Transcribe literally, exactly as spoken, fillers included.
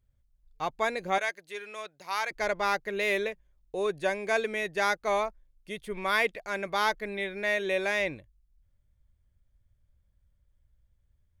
अपन घरक जीर्णोद्धार करबाक लेल ओ जङ्गलमे जा कऽ किछु माटि अनबाक निर्णय लेलनि।